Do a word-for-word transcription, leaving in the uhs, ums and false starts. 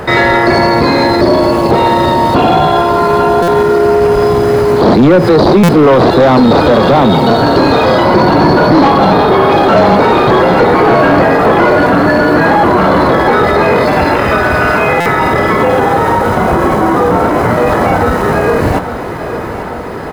Siete siglos de Amsterdam.